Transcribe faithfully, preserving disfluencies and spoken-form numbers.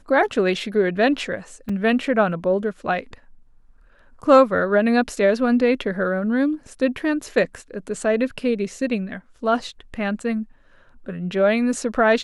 Gradually she grew adventurous and ventured on a bolder flight. Clover, running upstairs one day to her own room, stood transfixed at the sight of Katy sitting there, flushed, panting, but enjoying the surprise